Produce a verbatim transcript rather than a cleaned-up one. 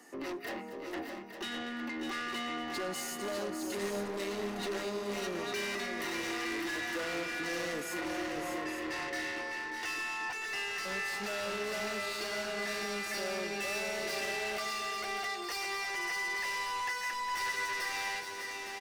Just like an angel in the darkness, watch my light shining so bright.